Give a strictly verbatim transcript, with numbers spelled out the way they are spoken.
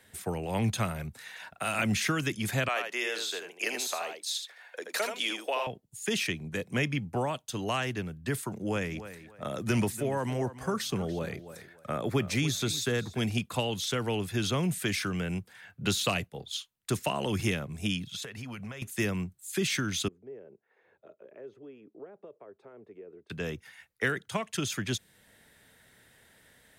for a long time. I'm sure that you've had ideas and insights come to you while fishing that may be brought to light in a different way uh, than before, a more personal way. Uh, what Jesus said when he called several of his own fishermen disciples to follow him. He said he would make them fishers of men. Uh, as we wrap up our time together today, Eric, talk to us for just